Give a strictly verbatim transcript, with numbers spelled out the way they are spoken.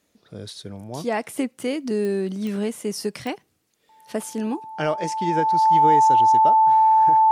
euh, selon moi. Qui a accepté de livrer ses secrets facilement ? Alors, est-ce qu'il les a tous livrés ? Ça, je ne sais pas.